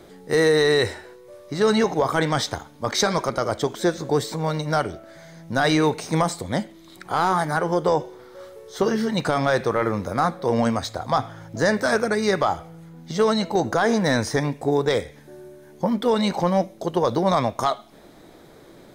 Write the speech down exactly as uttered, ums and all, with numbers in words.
えー、非常によく分かりました。まあ、記者の方が直接ご質問になる内容を聞きますとね、ああなるほど、そういうふうに考えておられるんだなと思いました。まあ、全体から言えば非常にこう概念先行で、本当にこのことはどうなのか